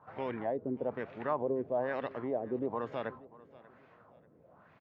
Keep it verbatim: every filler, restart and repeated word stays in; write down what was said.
को न्याय तंत्र पे पूरा भरोसा है और अभी आगे भी भरोसा रख